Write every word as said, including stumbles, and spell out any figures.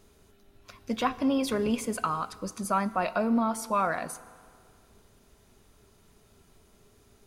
The Japanese release's art was designed by Omar Suarez.